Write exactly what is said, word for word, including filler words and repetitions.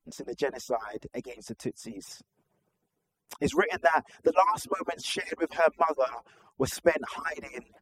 in the genocide against the Tutsis. It's written that the last moments shared with her mother were spent hiding